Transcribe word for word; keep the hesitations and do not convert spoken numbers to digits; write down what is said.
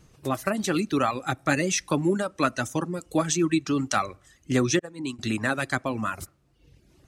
La franja litoral apareix com una plataforma quasi horitzontal, lleugerament inclinada cap al mar.